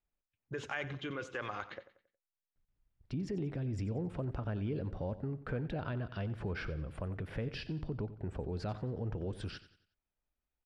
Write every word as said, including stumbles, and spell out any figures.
des Eigentümers der Marke. Diese Legalisierung von Parallelimporten könnte eine Einfuhrschwemme von gefälschten Produkten verursachen und russisch